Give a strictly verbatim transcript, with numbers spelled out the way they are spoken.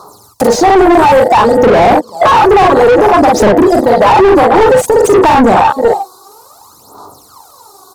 கிருஷ்ணாநகர் காலத்துல ஆந்திராவில இருந்து வந்த சத்திரியர்கள் விஸ்தரிச்சிருக்காங்க.